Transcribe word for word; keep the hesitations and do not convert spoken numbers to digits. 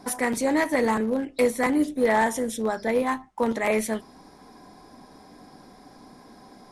Las canciones del álbum están inspiradas en su batalla contra esa enfermedad.